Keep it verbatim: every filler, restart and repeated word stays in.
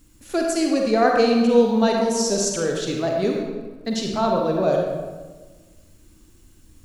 Footsie with the Archangel Michael's sister if she'd let you, and she probably would.